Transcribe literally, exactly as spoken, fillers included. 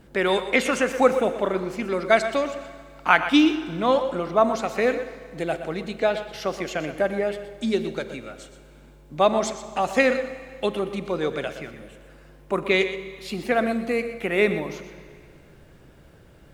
Pero esos esfuerzos por reducir los gastos, aquí no los vamos a hacer de las políticas sociosanitarias y educativas. Vamos a hacer otro tipo de operaciones, porque, sinceramente, creemos